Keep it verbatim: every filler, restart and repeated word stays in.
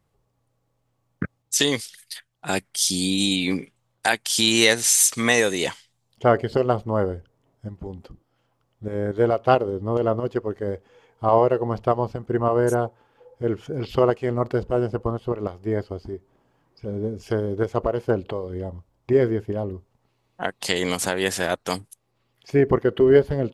Sí, aquí, aquí es mediodía. Claro, aquí son las nueve en punto. De, de la tarde, no de la noche, porque ahora como estamos en primavera, el, el sol aquí en el norte de España se pone sobre las diez o así. Se, se desaparece del todo, digamos. Diez, diez y algo. Ok, no sabía ese dato. Sí, porque tú vives en el,